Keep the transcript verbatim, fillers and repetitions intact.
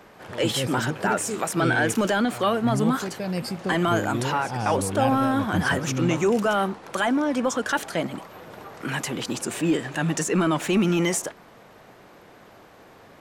Ich mache das, was man als moderne Frau immer so macht. Einmal am Tag Ausdauer, eine halbe Stunde Yoga, dreimal die Woche Krafttraining. Natürlich nicht so viel, damit es immer noch feminin ist.